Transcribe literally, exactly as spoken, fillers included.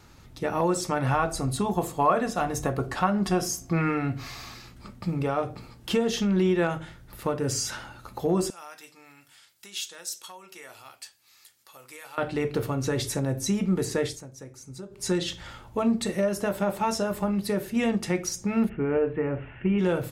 Geh aus, mein Herz, und suche Freude ist eines der bekanntesten ja, Kirchenlieder vor des großartigen Dichters Paul Gerhardt. Paul Gerhardt lebte von sechzehnhundertsieben bis sechzehnhundertsechsundsiebzig und er ist der Verfasser von sehr vielen Texten für sehr viele